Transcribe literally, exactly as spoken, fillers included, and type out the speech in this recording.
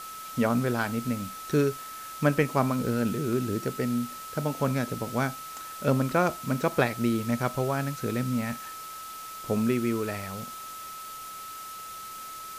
ย้อนเวลานิดนึงคือมันเป็นความบังเอิญหรือหรือจะเป็นถ้าบางคนอาจจะบอกว่าเออมันก็มันก็แปลกดีนะครับเพราะว่าหนังสือเล่มนี้ผมรีวิวแล้ว